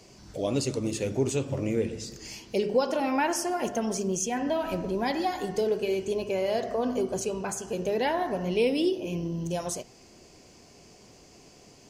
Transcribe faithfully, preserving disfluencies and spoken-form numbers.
¿Cuándo se comienza de cursos por niveles? El cuatro de marzo estamos iniciando en primaria y todo lo que tiene que ver con educación básica integrada, con el E B I, en, digamos,